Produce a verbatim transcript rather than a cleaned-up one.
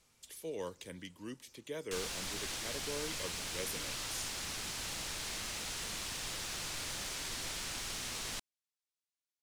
four can be grouped together under the category of resonance.